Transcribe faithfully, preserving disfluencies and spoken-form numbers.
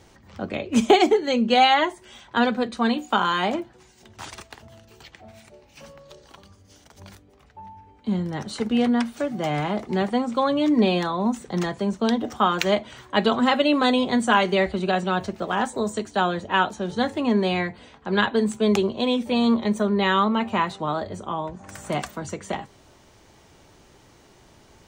Okay, and then gas, I'm gonna put twenty-five. And that should be enough for that. Nothing's going in nails and nothing's going to deposit. I don't have any money inside there because you guys know I took the last little six dollars out. So there's nothing in there. I've not been spending anything. And so now my cash wallet is all set for success.